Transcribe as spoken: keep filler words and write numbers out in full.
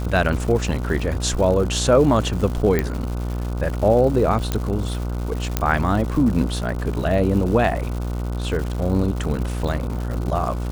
That unfortunate creature had swallowed so much of the poison that all the obstacles which by my prudence I could lay in the way served only to inflame her love.